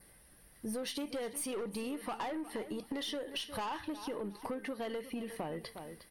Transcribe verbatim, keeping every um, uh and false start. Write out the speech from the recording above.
So steht der C O D vor allem für ethnische, sprachliche und kulturelle Vielfalt.